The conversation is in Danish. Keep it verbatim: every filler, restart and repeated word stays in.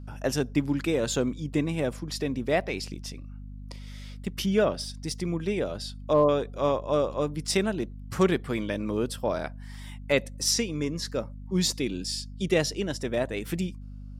altså det vulgære, som i denne her fuldstændig hverdagslige ting. Det piger os, det stimulerer os, og, og, og, og vi tænder lidt på det på en eller anden måde, tror jeg. At se mennesker udstilles i deres inderste hverdag, fordi